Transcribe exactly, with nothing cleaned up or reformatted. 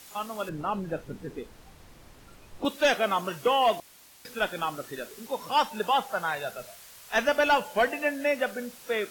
खानों वाले नाम नहीं रख सकते थे। कुत्ते का नाम, डॉग, इस तरह के नाम रखे जाते, उनको खास लिबास पहनाया जाता था। इजाबेला फर्डिनेंड ने जब इन पे